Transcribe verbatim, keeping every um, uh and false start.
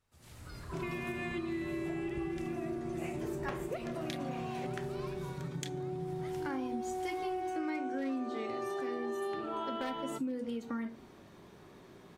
Disgusting. I am sticking to my green juice because the breakfast smoothies weren't